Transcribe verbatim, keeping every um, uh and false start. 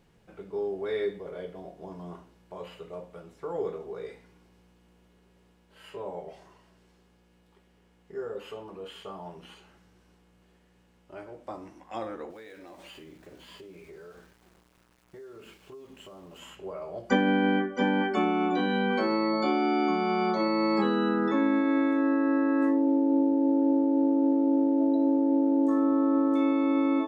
to go away, but I don't want to bust it up and throw it away. So here are some of the sounds. I hope I'm out of the way enough so you can see here. Here's flutes on the swell.